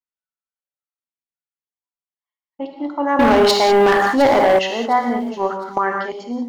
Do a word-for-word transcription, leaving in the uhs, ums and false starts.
فکر می‌کنم رایج‌ترین محصول ارائه شده در نتورک مارکتینگ